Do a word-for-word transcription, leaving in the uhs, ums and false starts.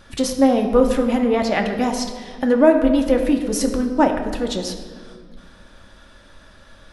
of dismay both from Henrietta and her guest, and the rug beneath their feet was simply white with riches.